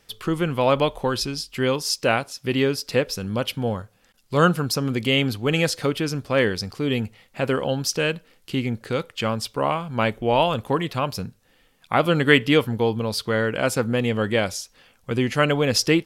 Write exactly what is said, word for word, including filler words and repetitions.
proven volleyball courses, drills, stats, videos, tips, and much more. Learn from some of the game's winningest coaches and players, including Heather Olmstead, Keegan Cook, John Spraw, Mike Wall, and Courtney Thompson. I've learned a great deal from Gold Medal Squared, as have many of our guests. Whether you're trying to win a state